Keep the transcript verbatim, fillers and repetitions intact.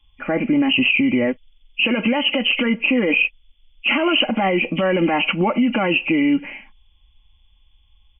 incredibly messy studio. So look, let's get straight to it. Tell us about Verlinvest, what you guys do.